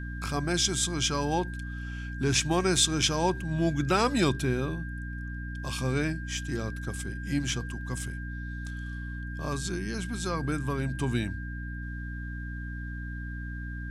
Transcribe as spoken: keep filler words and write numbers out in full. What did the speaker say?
חמש עשרה שעות ל-שמונה עשרה שעות מוקדם יותר אחרי שתיית קפה, אם שתו קפה. אז יש בזה הרבה דברים טובים.